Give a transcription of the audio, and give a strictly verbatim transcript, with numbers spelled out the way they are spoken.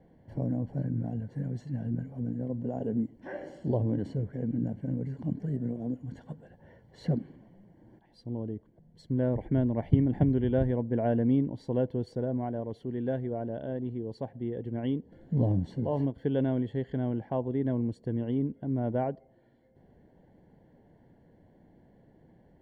نفعنا وانفعنا بما علمتنا وزدنا علما وعملا يا رب العالمين. اللهم نسألك علما نافعا ورزقا طيبا وعملا متقبلا. سم. أحسن الله عليكم. بسم الله الرحمن الرحيم. الحمد لله رب العالمين والصلاة والسلام على رسول الله وعلى آله وصحبه أجمعين. اللهم صل. اللهم اغفر لنا ولشيخنا وللحاضرين والمستمعين. أما بعد،